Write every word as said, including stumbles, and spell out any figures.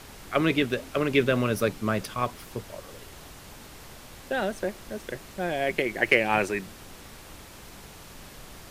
I'm gonna give the I'm gonna give them one as like my top football related. No, that's fair. That's fair. I, I can't I can't honestly